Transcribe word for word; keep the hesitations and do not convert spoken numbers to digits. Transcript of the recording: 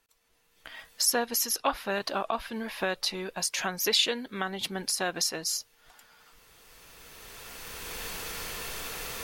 Services offered are often referred to as transition management services.